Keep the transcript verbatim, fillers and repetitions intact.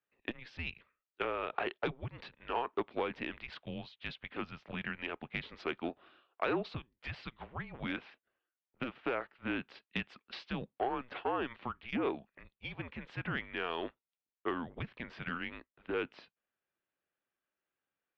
And you see, uh, I, I wouldn't not apply to empty schools just because it's later in the application cycle. I also disagree with the fact that it's still on time for D O, even considering now, or with considering that